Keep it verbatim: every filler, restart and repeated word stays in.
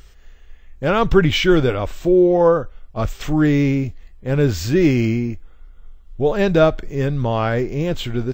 And I'm pretty sure that a four, a three, and a Z will end up in my answer to the